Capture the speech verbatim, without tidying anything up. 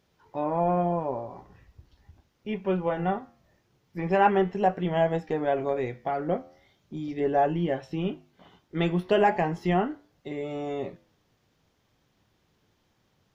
Oh. Y pues bueno, sinceramente es la primera vez que veo algo de Pablo y de Lali así. Me gustó la canción. Eh,